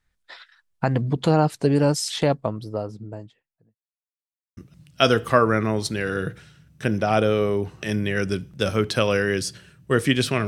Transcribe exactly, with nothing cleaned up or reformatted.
Hani bu tarafta biraz şey yapmamız lazım bence. Other car rentals near Condado and near the, the hotel areas where if you just want to